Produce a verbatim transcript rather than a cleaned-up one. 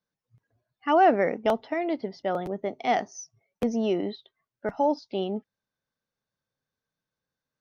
However, the alternative spelling with an "s" is used for Holstein.